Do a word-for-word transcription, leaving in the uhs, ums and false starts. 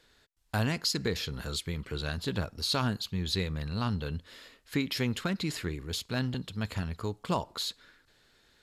An exhibition has been presented at the Science Museum in London featuring twenty-three resplendent mechanical clocks.